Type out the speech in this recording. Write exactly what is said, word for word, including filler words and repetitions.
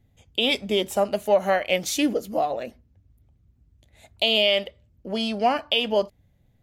It did something for her, and she was bawling. And we weren't able